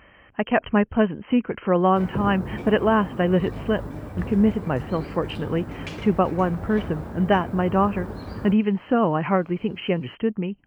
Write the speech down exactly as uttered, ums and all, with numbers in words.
I kept my pleasant secret for a long time, but at last I let it slip, and committed myself, fortunately, to but one person, and that my daughter. And even so, I hardly think she understood me.